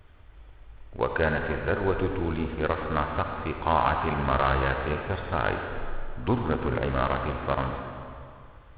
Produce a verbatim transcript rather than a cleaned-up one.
وكانت الذروة توليه رسم سقف قاعة المرايا في فرساي، ضرة العمارة الفرنسية.